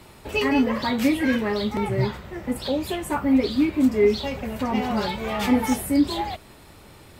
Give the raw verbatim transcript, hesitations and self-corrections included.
Animals by visiting Wellington Zoo. There's also something that you can do from home, and it's a simple